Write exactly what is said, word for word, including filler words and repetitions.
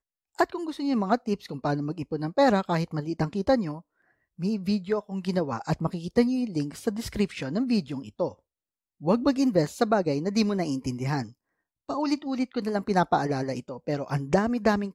At kung gusto niyo mga tips kung paano mag-ipon ng pera kahit maliit ang kita nyo, may video akong ginawa at makikita niyo yung link sa description ng videong ito. Huwag mag-invest sa bagay na di mo naiintindihan. Paulit-ulit ko nalang pinapaalala ito pero ang dami-daming